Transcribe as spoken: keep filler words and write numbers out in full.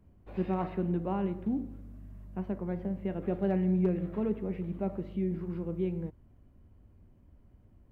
préparation de balles et tout. Là, ça commence à en faire. Et puis après, dans le milieu agricole, tu vois, je dis pas que si un jour je reviens